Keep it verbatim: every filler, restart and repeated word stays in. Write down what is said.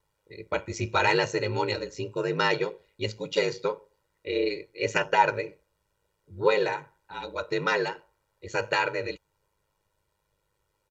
eh, participará en la ceremonia del cinco de mayo, y escuche esto, eh, esa tarde vuela a Guatemala, esa tarde del